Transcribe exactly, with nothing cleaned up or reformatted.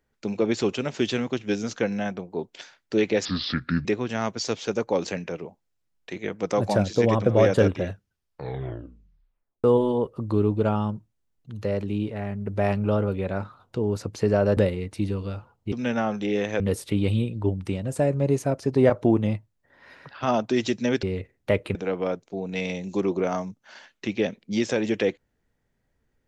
तुम कभी सोचो ना, फ्यूचर में कुछ बिजनेस करना है तुमको, तो एक ऐसी सिटी देखो जहाँ पे सबसे ज्यादा कॉल सेंटर हो। ठीक है, बताओ कौन अच्छा, सी तो सिटी वहाँ पे तुमको बहुत याद आती चलता है। है। तो गुरुग्राम, दिल्ली एंड बैंगलोर वगैरह, तो सबसे ज़्यादा है ये चीज़ों का। ये तुमने नाम लिए है। इंडस्ट्री यहीं घूमती है ना शायद, मेरे हिसाब से तो, या पुणे। हाँ, तो ये जितने भी, ये टेक। हैदराबाद, पुणे, गुरुग्राम, ठीक है, ये सारी जो टेक